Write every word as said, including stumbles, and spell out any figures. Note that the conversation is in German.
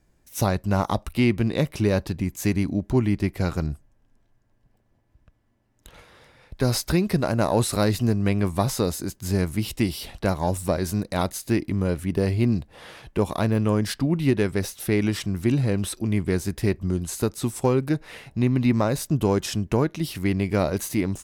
zeitnah abgeben, erklärte die C D U-Politikerin. Das Trinken einer ausreichenden Menge Wassers ist sehr wichtig, darauf weisen Ärzte immer wieder hin. Doch einer neuen Studie der Westfälischen Wilhelms-Universität Münster zufolge nehmen die meisten Deutschen deutlich weniger als die